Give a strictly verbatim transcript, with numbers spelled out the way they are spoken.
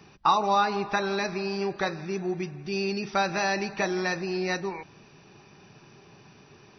أرأيت الذي يكذب بالدين فذلك الذي يدع